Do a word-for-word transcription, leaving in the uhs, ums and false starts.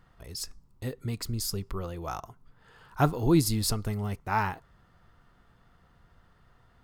It makes me sleep really well. I've always used something like that